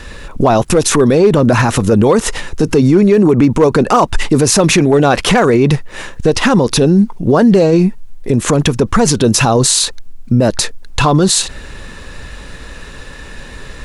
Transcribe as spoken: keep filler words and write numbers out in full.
while threats were made on behalf of the North that the Union would be broken up if Assumption were not carried, that Hamilton, one day, in front of the President's house, met Thomas